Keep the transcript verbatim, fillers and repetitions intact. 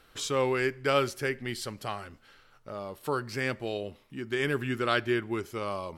So it does take me some time. Uh, for example, the interview that I did with uh,